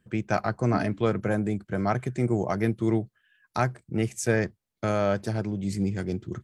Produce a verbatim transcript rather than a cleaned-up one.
pýta, ako na employer branding pre marketingovú agentúru, ak nechce uh, ťahať ľudí z iných agentúr.